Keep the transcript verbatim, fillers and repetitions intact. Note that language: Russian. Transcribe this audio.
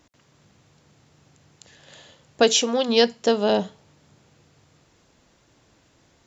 почему нет тв